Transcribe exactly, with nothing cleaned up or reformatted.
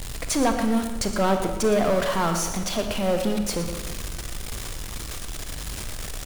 to luck enough to guard the dear old house and take care of you two.